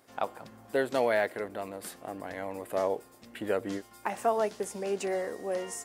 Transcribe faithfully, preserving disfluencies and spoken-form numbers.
outcome. There's no way I could have done this on my own without P W. I felt like this major was